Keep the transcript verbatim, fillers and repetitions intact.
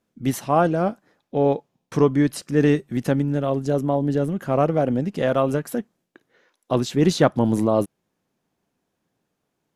Biz hala o probiyotikleri, vitaminleri alacağız mı almayacağız mı karar vermedik. Eğer alacaksak alışveriş yapmamız lazım.